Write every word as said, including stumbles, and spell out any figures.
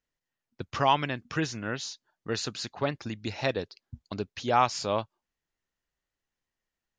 The prominent prisoners were subsequently beheaded on the Piazza.